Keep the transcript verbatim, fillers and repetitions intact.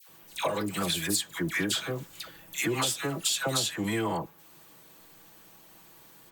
τώρα και μια συζήτηση που υπήρξε, είμαστε σε ένα σημείο